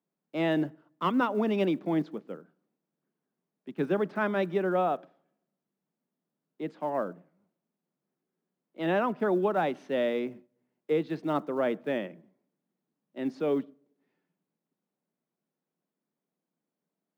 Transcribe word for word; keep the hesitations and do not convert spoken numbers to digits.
And I'm not winning any points with her. Because every time I get her up, it's hard. And I don't care what I say, it's just not the right thing. And so